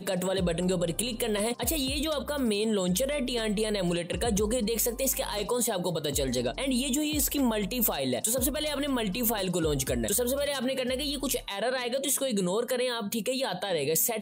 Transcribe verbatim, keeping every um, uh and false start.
Cut वाले button के ऊपर क्लिक करना है। अच्छा, ये जो आपका मेन लॉन्चर है टियान एमुलेटर का, जो कि देख सकते हैं इसके आइकॉन से आपको पता चल जाएगा। एंड ये जो ये इसकी मल्टी फाइल है, तो सबसे पहले आपने मल्टी फाइल को लॉन्च करना है। तो सबसे पहले आपने करना है कि ये कुछ एरर आएगा तो इसको इग्नोर करें आप, ठीक है, ये आता रहेगा। सेट